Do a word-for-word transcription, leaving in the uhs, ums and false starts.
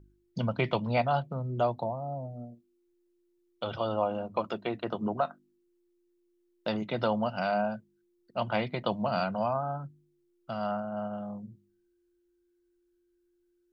Nhưng mà cây tùng nghe nó đâu có. Ừ thôi rồi, còn từ cây cây tùng đúng đó. Tại vì cây tùng á hả, ông thấy cây tùng á hả nó, à,